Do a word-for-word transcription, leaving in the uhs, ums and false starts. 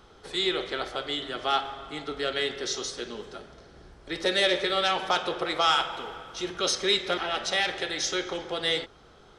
Filo che la famiglia va indubbiamente sostenuta. Ritenere che non è un fatto privato, circoscritto alla cerchia dei suoi componenti,